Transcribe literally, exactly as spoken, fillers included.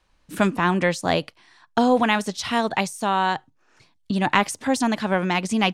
from founders like, oh, when I was a child, I saw, you know, X person on the cover of a magazine. I